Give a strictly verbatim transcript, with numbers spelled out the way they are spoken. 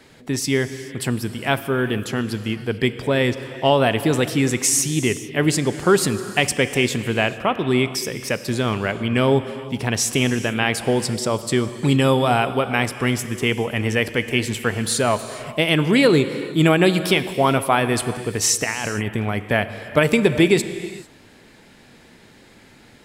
this year in terms of the effort, in terms of the, the big plays, all that. It feels like he has exceeded every single person's expectation for that, probably ex- except his own, right? We know the kind of standard that Max holds himself to. We know uh, what Max brings to the table and his expectations for himself. And, and really, you know, I know you can't quantify this with, with a stat or anything like that, but I think the biggest